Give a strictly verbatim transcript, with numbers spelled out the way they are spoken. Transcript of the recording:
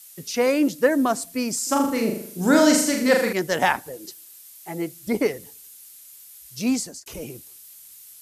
to change, there must be something really significant that happened. And it did. Jesus came.